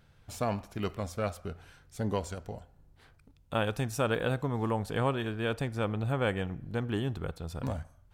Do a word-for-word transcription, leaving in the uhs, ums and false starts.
samt till Upplands Väsby. Sen gasar jag på. Nej, jag tänkte så här, det här kommer gå långsamt. Jag, hade, jag tänkte så här, men den här vägen, den blir ju inte bättre än så här. Nej.